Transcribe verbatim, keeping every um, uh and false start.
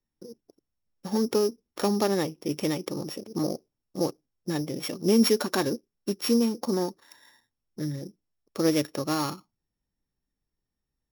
ほんと頑張らないといけないと思うんですよ。もうもう、なんて言うんでしょう、年中かかる、いちねんこの、うん、プロジェクトが